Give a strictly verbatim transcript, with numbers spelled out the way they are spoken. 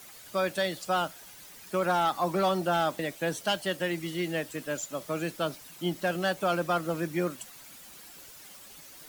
społeczeństwa, która ogląda niektóre stacje telewizyjne, czy też no, korzysta z internetu, ale bardzo wybiórczo.